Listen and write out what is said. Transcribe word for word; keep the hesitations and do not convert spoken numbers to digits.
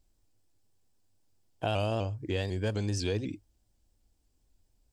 اه يعني ده بالنسبة لي.